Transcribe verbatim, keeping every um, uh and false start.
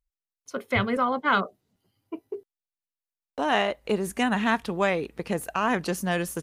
That's what family's all about. But it is gonna have to wait because I have just noticed the